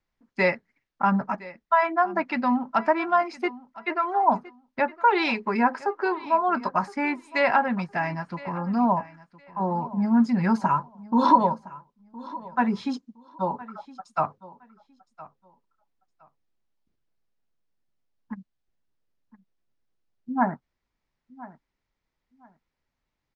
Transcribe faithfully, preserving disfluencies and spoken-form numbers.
で、あの、当たり前なんだけども、当たり前にしてるけども、やっぱりこう約束守るとか誠実であるみたいなところの、こう、日本人の良さを、やっぱりひしと感じました。はい。